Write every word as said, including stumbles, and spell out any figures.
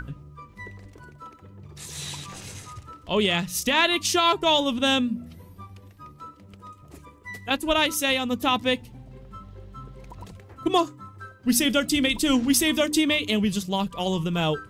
Oh yeah, Static Shock all of them. That's what I say on the topic. Come on. We saved our teammate too. We saved our teammate and we just locked all of them out.